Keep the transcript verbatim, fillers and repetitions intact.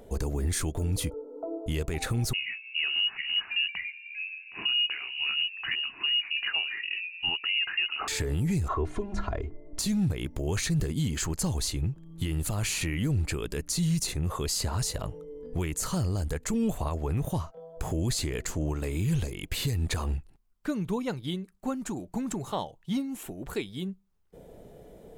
我的文书工具，也被称作神韵和风采、精美博深的艺术造型，引发使用者的激情和遐想，为灿烂的中华文化谱写出累累篇章。更多样音，关注公众号“音符配音”。